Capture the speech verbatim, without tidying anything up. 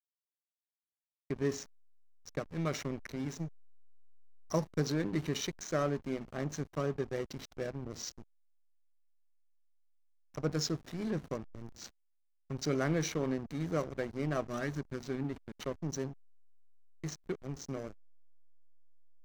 Gewiss, es gab immer schon Krisen, auch persönliche Schicksale, die im Einzelfall bewältigt werden mussten. Aber dass so viele von uns und so lange schon in dieser oder jener Weise persönlich betroffen sind, ist für uns neu.